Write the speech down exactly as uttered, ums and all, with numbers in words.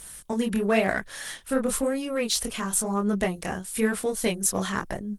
Only beware, for before you reach the castle on the Banka, fearful things will happen.